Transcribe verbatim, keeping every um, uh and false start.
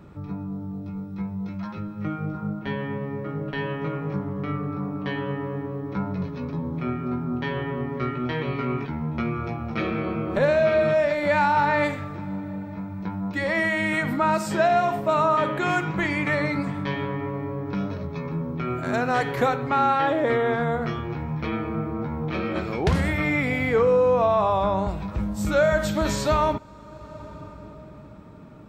Hey, I gave myself a good beating, and I cut my hair, and we all search for some